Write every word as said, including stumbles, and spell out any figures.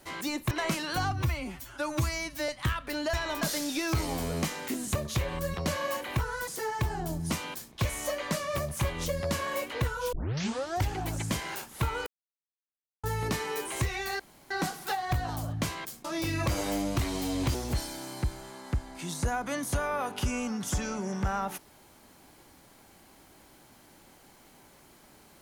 Did they love me the way that I've been loving, I'm loving you? Cause I'm chewing on ourselves, kissing and touching like no else. Falling until I fell for you. Cause I've been talking to my